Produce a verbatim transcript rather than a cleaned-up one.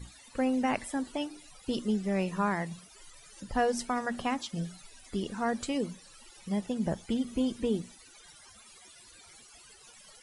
Bring back something? Beat me very hard. Suppose farmer catch me? Beat hard too. Nothing but beat, beat, beat.